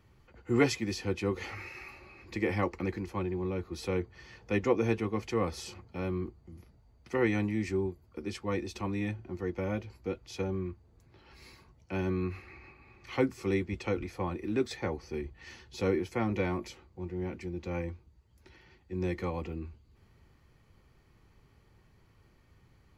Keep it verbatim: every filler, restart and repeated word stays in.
who rescued this hedgehog to get help, and they couldn't find anyone local, so they dropped the hedgehog off to us. Um, very unusual at this weight, this time of the year, and very bad, but um, um, hopefully be totally fine. It looks healthy. So it was found out wandering out during the day in their garden.